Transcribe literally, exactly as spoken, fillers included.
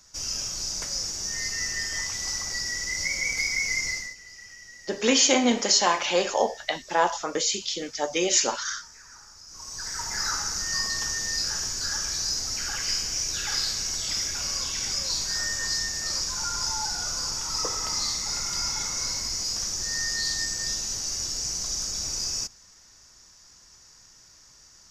De plysje nimt de saak heech op en praat fan besykjen ta deaslach.